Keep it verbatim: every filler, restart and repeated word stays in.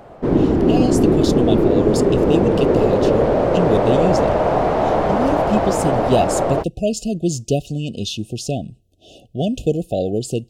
I asked the question to my followers if they would get the Hatcher and would they use it. A lot of people said yes, but the price tag was definitely an issue for some. One Twitter follower said